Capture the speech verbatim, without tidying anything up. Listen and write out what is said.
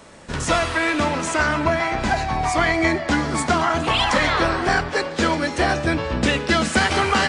Surfing on the sound wave, swinging through the stars. Take a left at your intestine, take your second right.